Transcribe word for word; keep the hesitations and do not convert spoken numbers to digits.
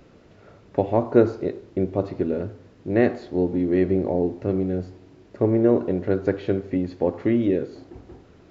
for hawkers it in particular Nets will be waiving all terminals terminal and transaction fees for three years